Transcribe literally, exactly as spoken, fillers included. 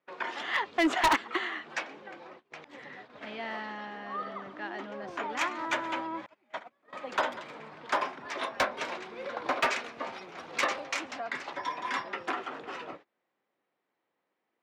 Ayan, nagkaano na sila.